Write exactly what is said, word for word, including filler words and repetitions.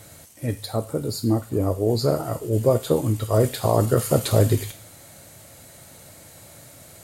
Etappe des Maglia Rosa eroberte und drei Tage verteidigte.